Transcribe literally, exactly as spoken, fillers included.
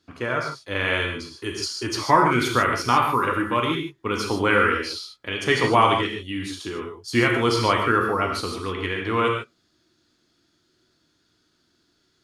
podcast, and it's it's hard to describe. It's not for everybody, but it's hilarious, and it takes a while to get used to. So you have to listen to like three or four episodes to really get into it.